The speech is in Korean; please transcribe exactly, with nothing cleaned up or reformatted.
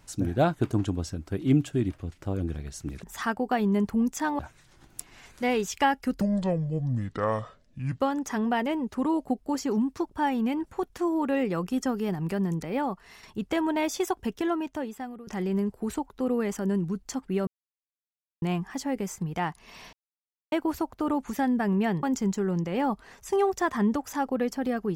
습니다. 네. 교통정보센터의 임초희 리포터 연결하겠습니다. 사고가 있는 동창. 네, 이 시각 교통정보입니다. 이번 장마는 도로 곳곳이 움푹 파이는 포트홀을 여기저기에 남겼는데요. 이 때문에 시속 백 킬로미터 이상으로 달리는 고속도로에서는 무척 위험 운행하셔야겠습니다. 해고속도로 부산 방면 진출로인데요. 승용차 단독 사고를 처리하고